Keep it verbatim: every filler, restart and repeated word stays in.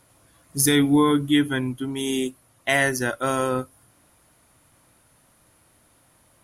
They were given to me as a...